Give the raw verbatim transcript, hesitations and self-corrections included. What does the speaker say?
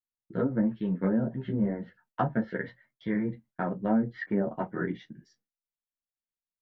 Low-ranking Royal Engineers officers carried out large-scale operations.